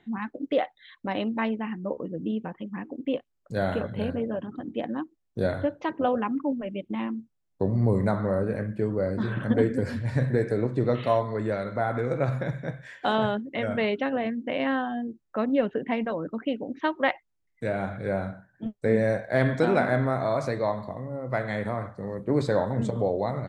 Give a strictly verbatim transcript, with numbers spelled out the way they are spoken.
Thanh Hóa cũng tiện, mà em bay ra Hà Nội rồi đi vào Thanh Hóa cũng tiện, kiểu Dạ, thế. dạ, Bây giờ nó thuận tiện lắm. dạ. Rất chắc lâu lắm không về Việt Nam. Cũng mười năm rồi chứ em chưa về chứ. Em đi từ em đi từ lúc chưa có con, bây giờ là ba đứa rồi. Ờ, em Dạ, về chắc là em sẽ ờ, có nhiều sự thay đổi, có khi cũng sốc đấy. dạ, dạ. Ừ. Thì em tính là Đó. em ở Sài Gòn khoảng vài ngày thôi. Chú ở Sài Gòn có một Ừ. xô bồ quá rồi.